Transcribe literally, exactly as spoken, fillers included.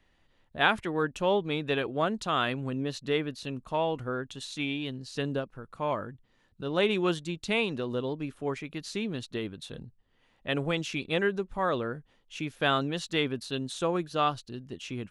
Afterward told me that at one time when Miss Davidson called her to see and send up her card, the lady was detained a little before she could see Miss Davidson, and when she entered the parlor, she found Miss Davidson so exhausted that she had